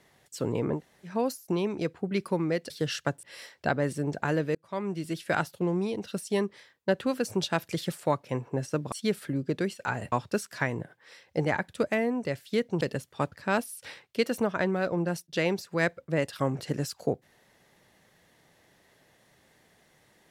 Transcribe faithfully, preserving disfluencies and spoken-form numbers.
zu nehmen. Die Hosts nehmen ihr Publikum mit. Dabei sind alle willkommen, die sich für Astronomie interessieren, naturwissenschaftliche Vorkenntnisse brauchen. Zielflüge durchs All braucht es keine. In der aktuellen, der vierten des Podcasts, geht es noch einmal um das James Webb Weltraumteleskop.